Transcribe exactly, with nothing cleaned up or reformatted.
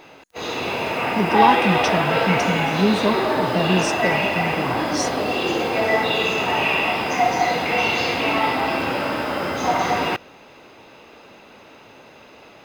The glockenspiel contains Liesl, the heavy spade, and glass.